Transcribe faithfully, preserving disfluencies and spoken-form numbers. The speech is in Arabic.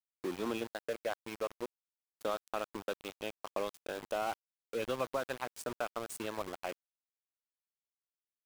واليوم اللي انت هترجع فيه برضه سواء تتحرك من بدري هناك فخلاص انت يا دوبك بقى تلحق تستمتع خمس ايام ولا حاجه.